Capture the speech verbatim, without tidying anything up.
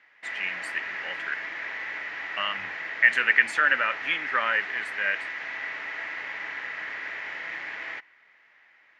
genes that you altered. Um, and so the concern about gene drive is that